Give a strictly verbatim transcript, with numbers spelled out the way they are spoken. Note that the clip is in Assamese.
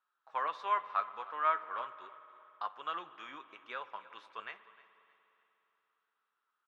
খৰচৰ ভাগ বতৰাৰ ধৰণটোত আপোনালোক দুয়ো এতিয়াও সন্তুষ্ট নে?